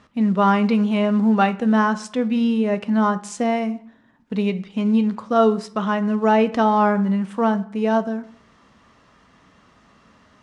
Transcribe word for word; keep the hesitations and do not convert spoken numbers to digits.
In binding him who might the master be, I cannot say, but he had pinioned close behind the right arm and in front the other.